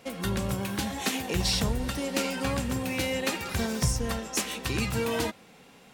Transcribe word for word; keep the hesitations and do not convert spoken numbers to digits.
Elle chante les grenouilles et les princesses qui dorment.